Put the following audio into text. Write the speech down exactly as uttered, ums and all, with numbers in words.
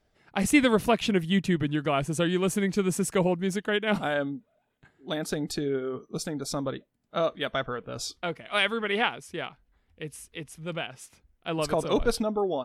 I see the reflection of YouTube in your glasses. Are you listening to the Cisco hold music right now? I am lancing to listening to somebody. Oh, yep, I've heard this. Okay. Oh, everybody has. Yeah. It's it's the best. I love it. It's called so Opus much. Number One.